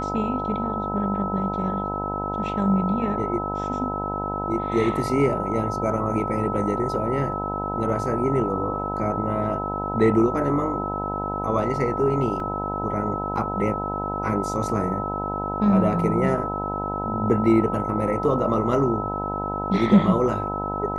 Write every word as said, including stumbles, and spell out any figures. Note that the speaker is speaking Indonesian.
sih, jadi harus benar-benar belajar sosial media. Ya, it, it, ya itu sih yang, yang sekarang lagi pengen dipelajarin, soalnya ngerasa gini loh, karena dari dulu kan emang awalnya saya tuh ini kurang update ansos lah ya. Pada hmm. akhirnya berdiri depan kamera itu agak malu-malu, jadi gak mau lah